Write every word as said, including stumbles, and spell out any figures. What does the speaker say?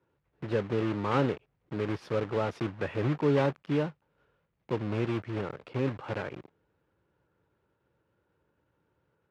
जब मेरी माँ ने मेरी स्वर्गवासी बहन को याद किया तो मेरी भी आंखें भर आईं।